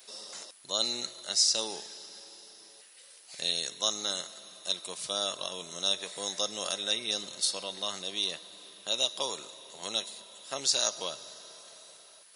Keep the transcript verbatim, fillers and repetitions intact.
ظن السوء، ظن الكفار أو المنافقون ظنوا أن لن ينصر الله نبيه، هذا قول، وهناك خمسة أقوال.